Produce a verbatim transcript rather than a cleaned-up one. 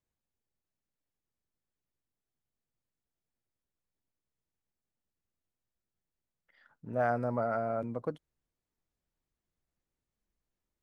لا انا ما ما كنتش.